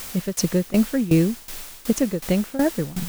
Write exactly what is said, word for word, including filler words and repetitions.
If it's a good thing for you, it's a good thing for everyone.